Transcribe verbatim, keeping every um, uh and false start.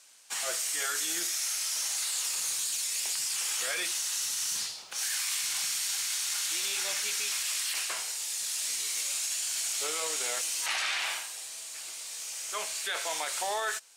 I scared you? Ready? Do you need to go pee-pee? Put it over there. Don't step on my cord.